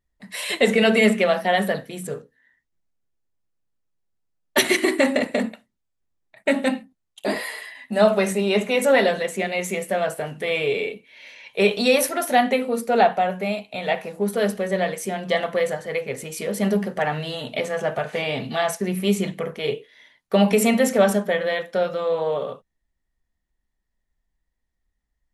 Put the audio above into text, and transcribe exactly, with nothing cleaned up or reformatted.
Es que no tienes que bajar hasta el piso. No, pues sí, es que eso de las lesiones sí está bastante... eh, y es frustrante justo la parte en la que justo después de la lesión ya no puedes hacer ejercicio. Siento que para mí esa es la parte más difícil porque como que sientes que vas a perder todo.